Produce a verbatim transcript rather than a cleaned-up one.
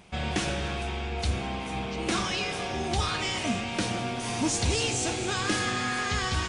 Was peace of mind.